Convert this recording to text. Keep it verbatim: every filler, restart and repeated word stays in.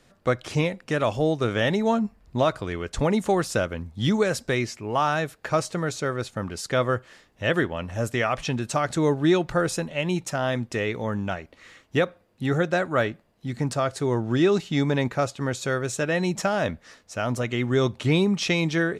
but can't get a hold of anyone? Luckily, with twenty-four seven U S-based live customer service from Discover, everyone has the option to talk to a real person anytime, day or night. Yep, you heard that right. You can talk to a real human in customer service at any time. Sounds like a real game changer